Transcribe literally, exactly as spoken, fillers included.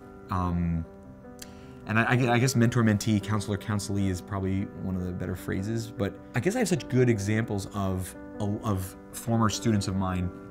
Um, and I, I guess mentor-mentee, counselor-counselee is probably one of the better phrases, but I guess I have such good examples of, of former students of mine